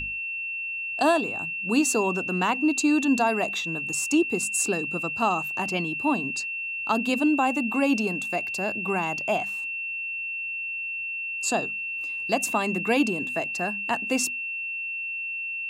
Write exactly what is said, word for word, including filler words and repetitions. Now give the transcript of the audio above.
Earlier, we saw that the magnitude and direction of the steepest slope of a path at any point are given by the gradient vector grad f. So, let's find the gradient vector at this.